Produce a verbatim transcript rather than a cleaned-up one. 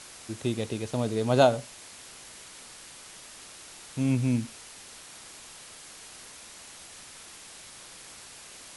ठीक है ठीक है, समझ गए, मज़ा। हम्म हम्म।